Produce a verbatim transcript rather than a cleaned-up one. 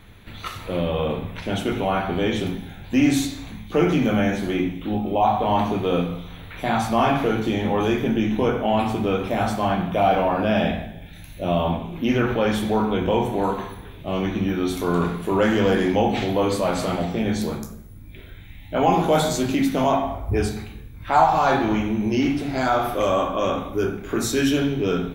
uh, transcriptional activation, these protein domains can be locked onto the Cas nine protein, or they can be put onto the Cas nine guide R N A. Um, either place work, they both work. Um, we can use this for, for regulating multiple loci simultaneously. And one of the questions that keeps coming up is, how high do we need to have uh, uh, the precision, the